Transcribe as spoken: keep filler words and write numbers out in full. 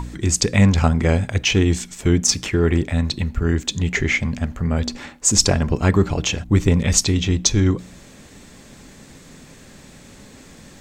is to end hunger, achieve food security and improved nutrition, and promote sustainable agriculture. Within S D G two,